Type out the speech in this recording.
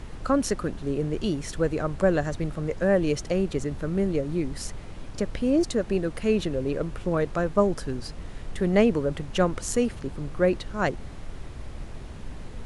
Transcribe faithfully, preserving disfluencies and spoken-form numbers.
Consequently, in the East, where the umbrella has been from the earliest ages in familiar use, it appears to have been occasionally employed by vaulters, to enable them to jump safely from great height.